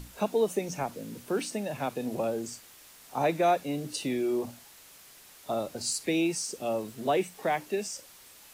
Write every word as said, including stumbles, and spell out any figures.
a couple of things happened. The first thing that happened was I got into a, a space of life practice